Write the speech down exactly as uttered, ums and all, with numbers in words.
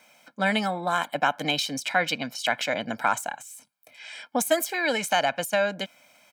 learning a lot about the nation's charging infrastructure in the process. Well, since we released that episode,